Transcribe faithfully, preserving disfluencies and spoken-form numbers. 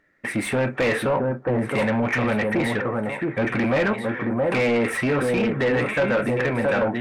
ejercicio de peso, de peso tiene muchos beneficios. Muchos beneficios. El primero, el primero, que sí o sí debes tratar de incrementar un